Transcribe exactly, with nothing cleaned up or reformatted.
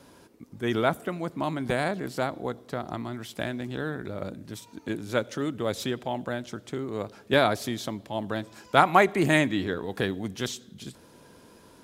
They left him with mom and dad? Is that what uh, I'm understanding here? Uh, just, is that true? Do I see a palm branch or two? Uh, yeah, I see some palm branch. That might be handy here. Okay, we'll just... just